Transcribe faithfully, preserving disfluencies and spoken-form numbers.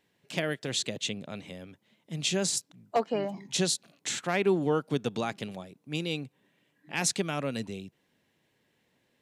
character sketching on him and just okay. just try to work with the black and white, meaning ask him out on a date.